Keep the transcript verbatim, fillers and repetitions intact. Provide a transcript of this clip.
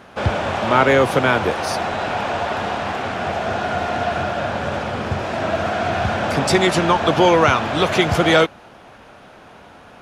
Mario Fernandes. Continue to knock the ball around, looking for the open.